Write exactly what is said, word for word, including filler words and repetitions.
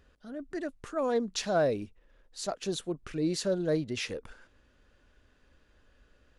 and a bit of prime tea, such as would please her ladyship."